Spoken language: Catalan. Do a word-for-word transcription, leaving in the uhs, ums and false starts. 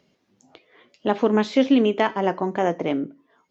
La formació es limita a la conca de Tremp.